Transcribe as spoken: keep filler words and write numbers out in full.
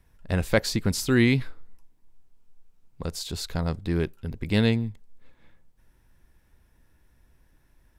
And effect sequence three, let's just kind of do it in the beginning.